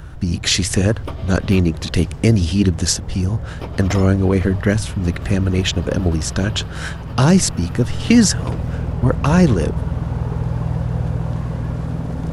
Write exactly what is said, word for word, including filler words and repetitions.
"Speak," she said, not deigning to take any heed of this appeal, and drawing away her dress from the contamination of Emily's touch. "I speak of his home, where I live."